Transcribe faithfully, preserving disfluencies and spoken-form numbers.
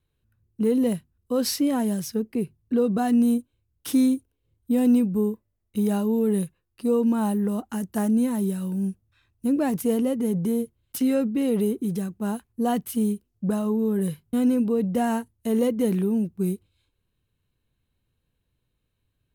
lélẹ̀ ó ṣí àyà sókè ló bá ní kí yáníbo ìyàwó rẹ̀ kí ó máa lọ ata ní àyà òun nígbà tí ẹlẹ́dẹ̀ dé tí ó béèrè ìjàpá láti gba owó rẹ̀. Yáníbo dá ẹlẹ́dẹ̀ lóhùn pé